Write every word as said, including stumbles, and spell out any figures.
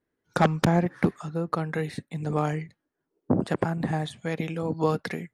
Compared to other countries in the world, Japan has very low birth rate.